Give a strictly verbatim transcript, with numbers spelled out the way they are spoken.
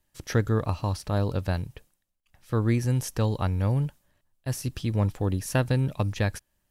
trigger a hostile event. For reasons still unknown, S C P one forty-seven objects